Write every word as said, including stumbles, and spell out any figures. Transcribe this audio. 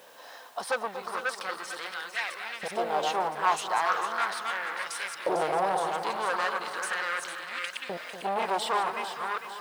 Og så vil vi kunst kalde det slet. Hver generation har sit eget ungdomsmål. Nogen synes, det lyder latterligt, og så laver de det. En ny version